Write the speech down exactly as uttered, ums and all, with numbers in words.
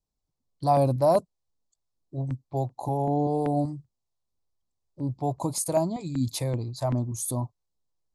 La verdad, un poco, un poco extraña y chévere, o sea, me gustó.